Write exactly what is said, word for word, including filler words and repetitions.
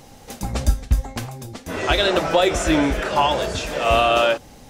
I got into bikes in college. Uh,